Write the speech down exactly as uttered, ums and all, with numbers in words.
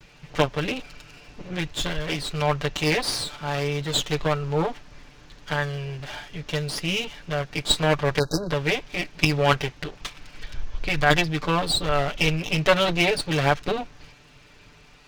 properly, which uh, is not the case. I just click on move and you can see that it's not rotating the way it, we want it to. Okay, that is because uh, in internal gears we'll have to